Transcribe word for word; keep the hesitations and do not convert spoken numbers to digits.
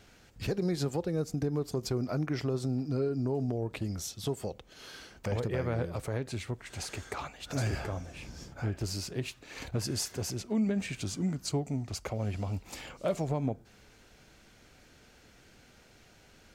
Ich hätte mich sofort den ganzen Demonstrationen angeschlossen, ne, no more Kings, sofort. Aber er gewesen. verhält sich wirklich, das geht gar nicht, das ah, geht ja. gar nicht. Weil das ist echt, das ist, das ist unmenschlich, das ist ungezogen, das kann man nicht machen. Einfach weil man